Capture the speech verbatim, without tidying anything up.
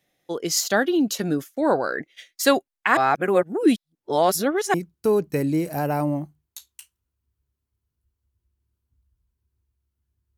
is starting to move forward. So, tó tẹ̀lé ara wọn.